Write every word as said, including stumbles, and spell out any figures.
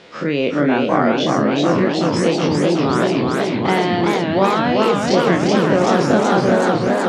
create from affirmation. And why it's different from other